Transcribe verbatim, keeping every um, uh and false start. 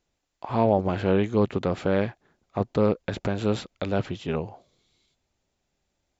how of my salary go to the fare after expenses I left is zero